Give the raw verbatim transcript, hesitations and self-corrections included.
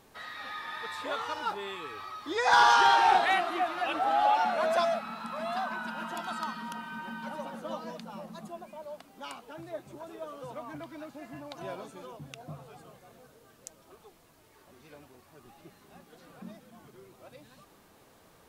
취약하면 돼. 이야! 야, 단내 주원이야. 이렇게 이렇게 너 손수 나와. 야, 너 손수.